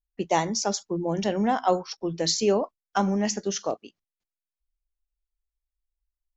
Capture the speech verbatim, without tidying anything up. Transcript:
palpitants als pulmons en una auscultació amb un estetoscopi.